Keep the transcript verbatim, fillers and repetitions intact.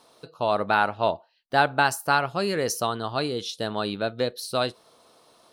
کاربرها در بسترهای رسانه‌های اجتماعی و وبسایت